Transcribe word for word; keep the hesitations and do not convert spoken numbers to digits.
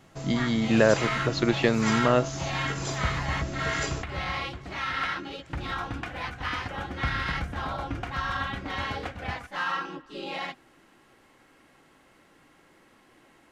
Y la, la solución más